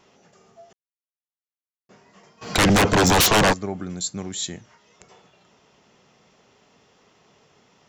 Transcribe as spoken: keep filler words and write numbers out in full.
Когда произошла раздробленность на Руси?